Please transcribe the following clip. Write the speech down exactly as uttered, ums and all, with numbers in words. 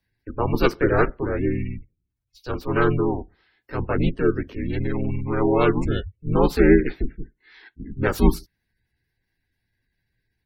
Vamos a esperar, por ahí están sonando campanitas de que viene un nuevo álbum. No sé, me asusta.